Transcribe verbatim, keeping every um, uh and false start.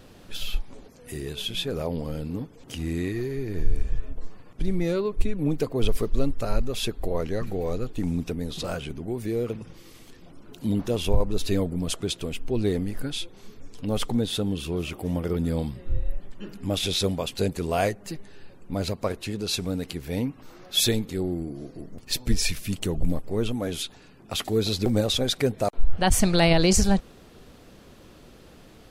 Isso. Esse será um ano que, primeiro, que muita coisa foi plantada, se colhe agora, tem muita mensagem do governo, muitas obras, tem algumas questões polêmicas. Nós começamos hoje com uma reunião, uma sessão bastante light, mas a partir da semana que vem, sem que eu especifique alguma coisa, mas as coisas começam a esquentar. Da Assembleia Legislativa.